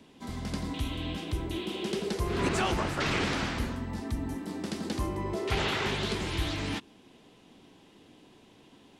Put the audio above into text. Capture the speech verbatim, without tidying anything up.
It's over for you!